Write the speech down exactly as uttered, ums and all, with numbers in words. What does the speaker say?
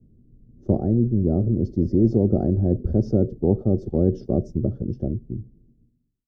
Vor einigen Jahren ist die Seelsorgeeinheit Pressath-Burkhardsreuth-Schwarzenbach entstanden.